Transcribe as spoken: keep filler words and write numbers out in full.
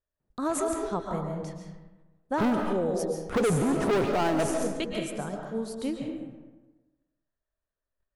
As it happened, that was put a detour sign up. The biggest I calls do.